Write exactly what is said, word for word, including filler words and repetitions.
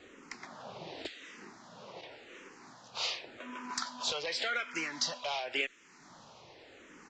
So as I start up the uh, the